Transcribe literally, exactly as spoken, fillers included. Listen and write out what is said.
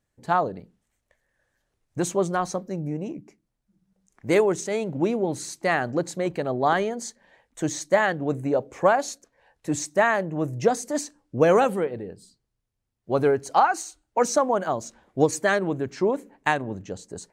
mentality. This was not something unique. They were saying, we will stand, let's make an alliance to stand with the oppressed, to stand with justice wherever it is. Whether it's us or someone else, we'll stand with the truth and with justice.